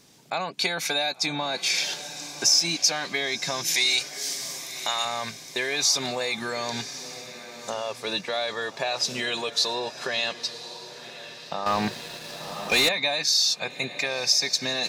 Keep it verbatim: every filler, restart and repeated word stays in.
I don't care for that too much. The seats aren't very comfy. Um, there is some leg room uh, for the driver. Passenger looks a little cramped. Um, but yeah, guys, I think uh, six minute